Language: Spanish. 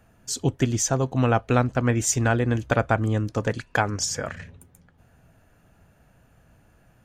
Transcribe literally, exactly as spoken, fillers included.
Es utilizado como la planta medicinal en el tratamiento del cáncer.